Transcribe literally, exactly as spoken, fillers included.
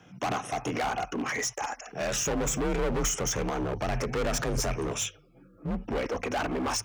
para fatigar a tu majestad. Eh, somos muy robustos, hermano, para que puedas cansarnos. No puedo quedarme más